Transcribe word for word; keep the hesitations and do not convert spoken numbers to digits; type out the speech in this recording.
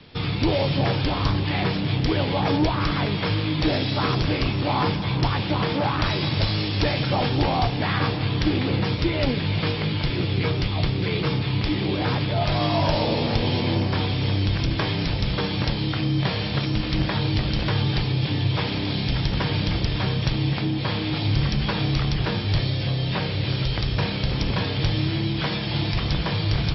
Total darkness will arise. Take my people by surprise. Take the world now to its skin. You think of me, you are known.